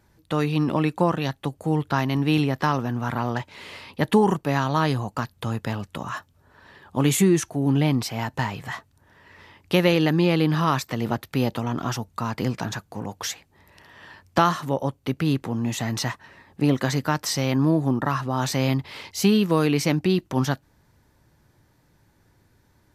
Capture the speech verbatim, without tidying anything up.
Toihin oli korjattu kultainen vilja talven varalle ja turpea laiho kattoi peltoa. Oli syyskuun lenseä päivä. Keveillä mielin haastelivat Pietolan asukkaat iltansa kuluksi. Tahvo otti piipunnysänsä, vilkasi katseen muuhun rahvaaseen, siivoili sen piippunsa